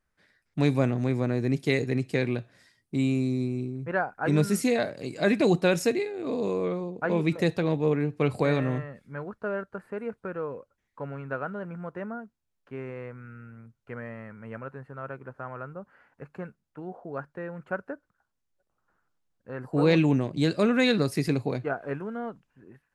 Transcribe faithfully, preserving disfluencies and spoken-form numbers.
Muy bueno, muy bueno. y Tenéis que, tenéis que verla. Y, Mira, y hay no sé un, si a, ¿a ti te gusta ver series o, o hay, me, viste esta como por, el- por el juego, ¿no? me, me gusta ver estas series, pero como indagando del mismo tema que, mm, que me, me llamó la atención ahora que lo estábamos hablando, es que tú jugaste Uncharted, el Jugué juego, el uno y el, el uno y el dos sí, sí lo jugué. ya, el uno